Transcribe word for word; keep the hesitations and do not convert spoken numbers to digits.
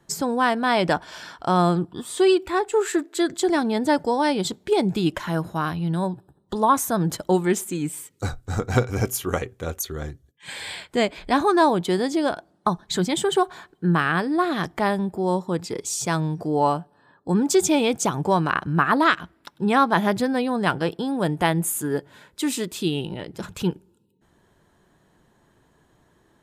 送外卖的，呃，所以它就是这这两年在国外也是遍地开花 ，you know, blossomed overseas. That's right, that's right. 对，然后呢，我觉得这个哦，首先说说麻辣干锅或者香锅，我们之前也讲过嘛，麻辣你要把它真的用两个英文单词，就是挺挺。